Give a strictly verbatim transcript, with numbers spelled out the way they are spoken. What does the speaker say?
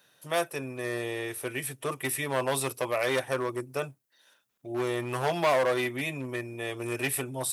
سمعت إن في الريف التركي في مناظر طبيعية حلوة جدًا، وإن هم قريبين من من الريف المصري.